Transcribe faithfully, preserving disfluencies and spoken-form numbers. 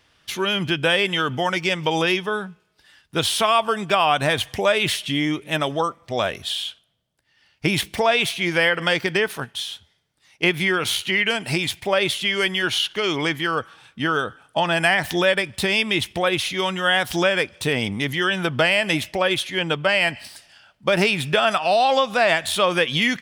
this room today and you're a born-again believer, the sovereign God has placed you in a workplace. He's placed you there to make a difference. If you're a student, he's placed you in your school. If you're, you're on an athletic team, he's placed you on your athletic team. If you're in the band, he's placed you in the band. But he's done all of that so that you